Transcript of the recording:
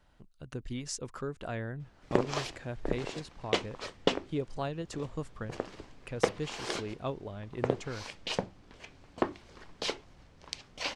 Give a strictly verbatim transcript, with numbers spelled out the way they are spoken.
the piece of curved iron out of his capacious pocket. He applied it to a hoofprint conspicuously outlined in the turf.